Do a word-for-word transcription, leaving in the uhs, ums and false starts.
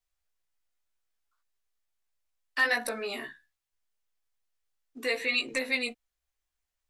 Anatomía. Defini- definitivamente.